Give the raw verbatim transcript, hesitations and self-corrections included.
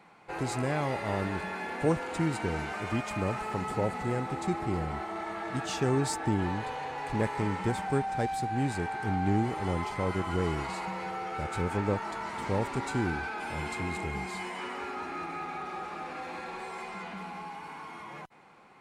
Is now on fourth Tuesday of each month from twelve p.m. to two p.m. Each show is themed, connecting disparate types of music in new and uncharted ways. That's Overlooked, twelve to two on Tuesdays.